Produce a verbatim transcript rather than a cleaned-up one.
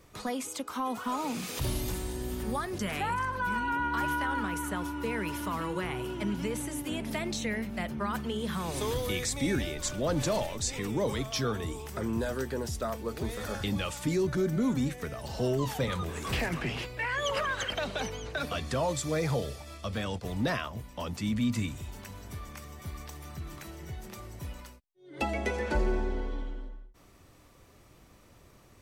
place to call home. One day, I found myself very far away, and this is the adventure that brought me home. Experience one dog's heroic journey. I'm never gonna stop looking for her. In the feel-good movie for the whole family. Campy. A Dog's Way Home, available now on D V D.